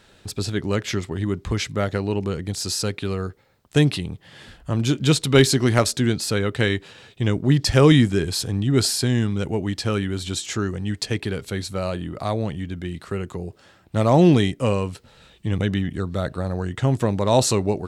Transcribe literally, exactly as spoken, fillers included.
specific lectures where he would push back a little bit against the secular thinking, um, j- just to basically have students say, okay, you know, we tell you this and you assume that what we tell you is just true and you take it at face value. I want you to be critical, not only of, you know, maybe your background and where you come from, but also what we're